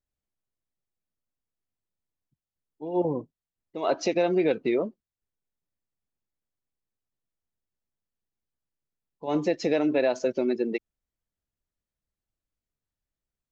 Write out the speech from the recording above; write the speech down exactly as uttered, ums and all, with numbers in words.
ओह, तुम अच्छे कर्म भी करती हो? कौन से अच्छे कर्म करे आज तक तुमने जिंदगी?